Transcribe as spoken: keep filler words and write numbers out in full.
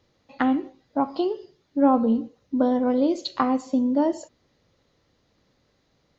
and "Rockin' Robin" were released as singles.